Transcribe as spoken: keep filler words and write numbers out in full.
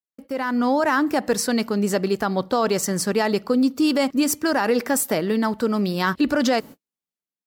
Permetteranno ora anche a persone con disabilità motorie, sensoriali e cognitive di esplorare il castello in autonomia. Il progetto